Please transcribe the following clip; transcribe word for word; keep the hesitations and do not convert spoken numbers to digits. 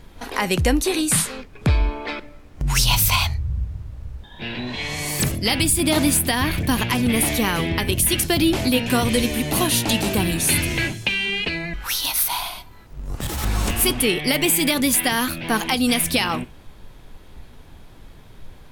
Avec Tom Kiris. Oui F M. L'abécédaire des stars par Alina Scow. Avec Six Body, les cordes les plus proches du guitariste. Oui F M. C'était l'abécédaire des stars par Alina Scow.